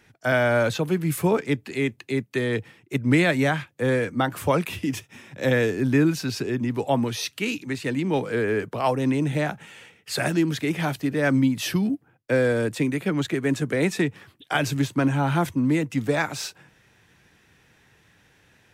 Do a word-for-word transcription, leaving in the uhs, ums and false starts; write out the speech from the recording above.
øh, så vil vi få et, et, et, et, et mere ja, øh, mangfoldigt øh, ledelsesniveau. Og måske, hvis jeg lige må øh, brage den ind her, så havde vi måske ikke haft det der MeToo-ting. Øh, det kan vi måske vende tilbage til. Altså, hvis man har haft en mere divers